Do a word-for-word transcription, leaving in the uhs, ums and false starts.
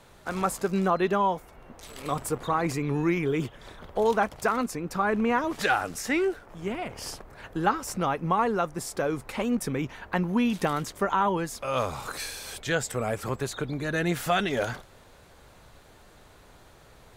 I must have nodded off. Not surprising, really. All that dancing tired me out. Dancing? Yes. Last night, my love the stove came to me, and we danced for hours. Ugh, just when I thought this couldn't get any funnier.